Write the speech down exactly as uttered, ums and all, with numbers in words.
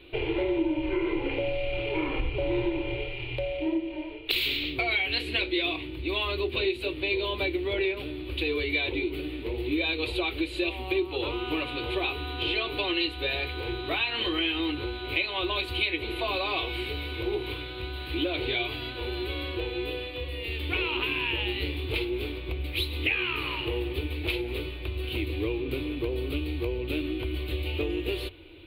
Alright, listen up, y'all. You wanna go play yourself bingo on Mega Rodeo? I'll tell you what you gotta do. You gotta go stock yourself a big boy, run up from the crop, jump on his back, ride him around, hang on as long as you can. If you fall off, whew, good luck, y'all. Keep rolling, rolling, rolling.